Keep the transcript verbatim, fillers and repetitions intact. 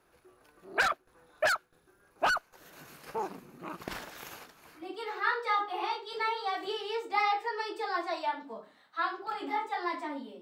लेकिन हम चाहते हैं कि नहीं, अभी इस डायरेक्शन में ही चलना चाहिए, हमको हमको इधर चलना चाहिए।